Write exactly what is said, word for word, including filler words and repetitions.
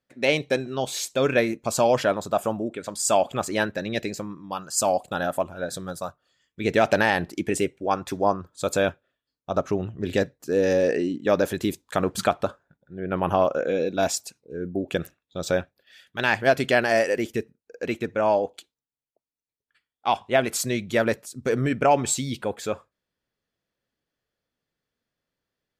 det är inte något större passage eller något sånt där från boken som saknas egentligen. Ingenting som man saknar i alla fall. Eller som en sån, vilket gör att den är i princip one-to-one så att säga adaption. Vilket eh, jag definitivt kan uppskatta nu när man har eh, läst eh, boken så att säga. Men nej, jag tycker den är riktigt, riktigt bra och ja, jävligt snygg, jävligt bra musik också.